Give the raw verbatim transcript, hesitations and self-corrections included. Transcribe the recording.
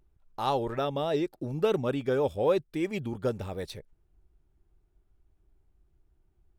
આ ઓરડામાં એક ઉંદર મરી ગયો હોય તેવી દુર્ગંધ આવે છે.